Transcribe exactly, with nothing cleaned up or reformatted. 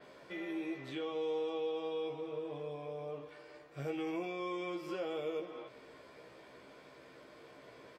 هنوزم